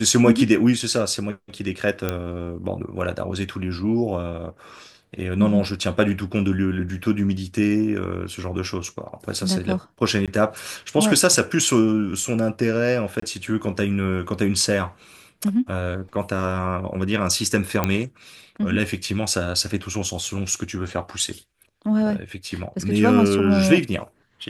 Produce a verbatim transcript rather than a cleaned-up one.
C'est moi qui dé... Oui, c'est ça, c'est moi qui décrète, euh, bon, de- voilà, d'arroser tous les jours. euh, et euh, non, non, Mhm. je tiens pas du tout compte de, le- du taux d'humidité, euh, ce genre de choses, quoi. Après, ça, c'est la D'accord. prochaine étape. Je pense que Ouais. ça, ça a plus euh, son intérêt, en fait, si tu veux, quand t'as une, quand t'as une serre, Mhm. euh, quand t'as, on va dire, un système fermé. euh, Là, Mhm. effectivement, ça, ça fait tout son sens selon ce que tu veux faire pousser, Ouais, euh, ouais. effectivement. Parce que tu Mais vois, moi, sur euh, je vais mon, y venir.